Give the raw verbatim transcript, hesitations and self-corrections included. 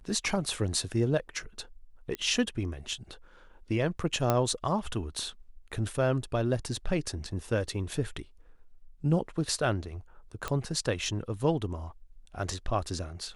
This transference of the electorate, it should be mentioned, the Emperor Charles afterwards confirmed by letters patent in thirteen fifty, notwithstanding the contestation of Voldemar and his partisans.